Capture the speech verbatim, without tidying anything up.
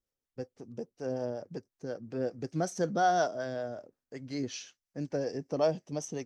بت بت بت ب- بتمثل بقى آه، الجيش. انت انت رايح تمثل